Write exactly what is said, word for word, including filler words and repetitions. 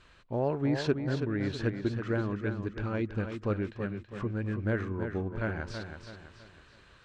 All recent memories had been drowned in the tide that flooded him from an immeasurable past.